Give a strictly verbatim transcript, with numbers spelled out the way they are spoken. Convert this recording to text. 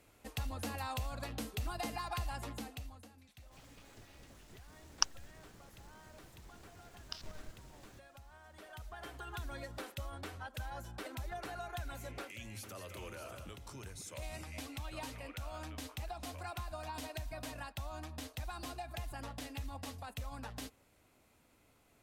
Estamos a la orden, uno de lavadas y salimos a misión. El aparato en mano y el tostón atrás, el mayor de los renos siempre. Instaladora Locura Son. Uno y al tentón, quedó comprobado la vez del que ve ratón. Que vamos de fresa, no tenemos compasión.